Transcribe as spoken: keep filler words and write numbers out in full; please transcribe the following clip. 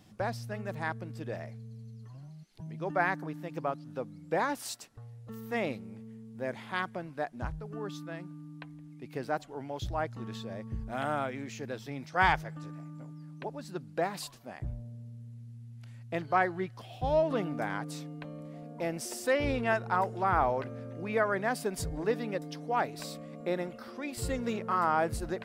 best thing that happened today. We go back and we think about the best thing that happened, that not the worst thing, because that's what we're most likely to say. Ah, you should have seen traffic today. No. What was the best thing? And by recalling that and saying it out loud, we are in essence living it twice and increasing the odds that